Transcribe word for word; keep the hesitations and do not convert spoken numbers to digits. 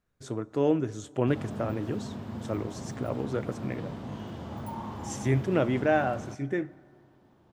sobre todo donde se supone que estaban ellos, o sea, los esclavos de raza negra, se siente una vibra, se siente